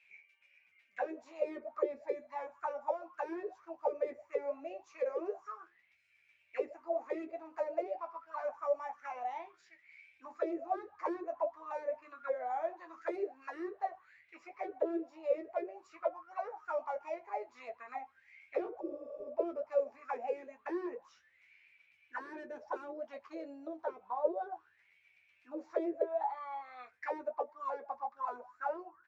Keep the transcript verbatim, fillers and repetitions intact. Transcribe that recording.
Dá dinheiro para conhecer Deus, fala vontade com comercial mentiroso. Esse governo que não tem nem para a população mais carente, não fez uma casa popular aqui no Uberlândia, não fez nada e fica dando dinheiro para mentir para a população, para quem acredita, né? Eu, como bobo que eu vivo a realidade, na área da saúde aqui não tá boa, não fez a, a casa popular para a população,